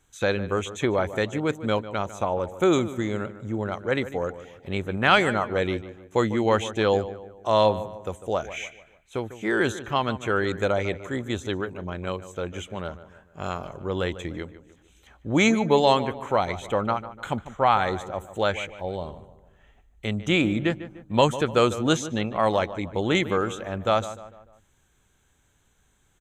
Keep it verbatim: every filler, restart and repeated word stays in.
said in verse two, I fed you with milk, not solid food, for you, you were not ready for it. And even now you're not ready, for you are still of the flesh. So here is commentary that I had previously written in my notes that I just want to uh, relay to you. We who belong to Christ are not comprised of flesh alone. Indeed, most of those listening are likely believers, and thus